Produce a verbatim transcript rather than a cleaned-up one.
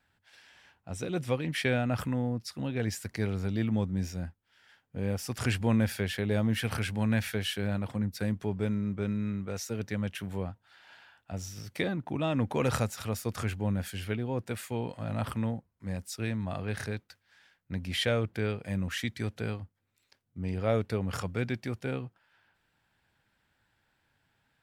אז אלה דברים שאנחנו צריכים רגע להסתכל על זה, ללמוד מזה, לעשות חשבון נפש, אלה ימים של חשבון נפש, אנחנו נמצאים פה בין, בין, בעשרת ימי תשובה. אז כן, כולנו, כל אחד צריך לעשות חשבון נפש, ולראות איפה אנחנו מייצרים מערכת נגישה יותר, אנושית יותר, מהירה יותר, מכבדת יותר,